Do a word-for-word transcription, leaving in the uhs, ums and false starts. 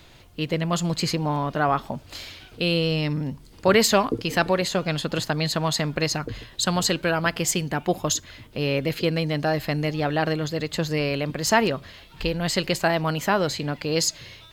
y tenemos muchísimo trabajo. Eh, por eso, quizá por eso que nosotros también somos empresa, somos el programa que sin tapujos eh, defiende, intenta defender y hablar de los derechos del empresario, que no es el que está demonizado, sino que es